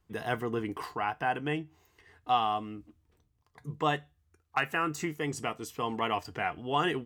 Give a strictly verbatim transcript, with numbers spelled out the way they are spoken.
the ever-living crap out of me. Um, but I found two things about this film right off the bat. One, it